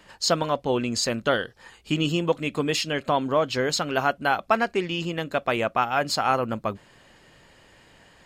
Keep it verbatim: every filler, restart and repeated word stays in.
sa mga polling center. Hinihimbok ni Commissioner Tom Rogers ang lahat na panatilihin ng kapayapaan sa araw ng pag